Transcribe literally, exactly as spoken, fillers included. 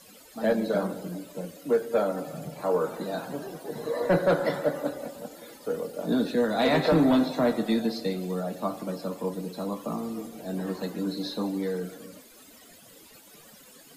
And um, with uh, Howard. Yeah. Sorry about that. No, sure. I actually once tried to do this thing where I talked to myself over the telephone, and it was like, it was just so weird.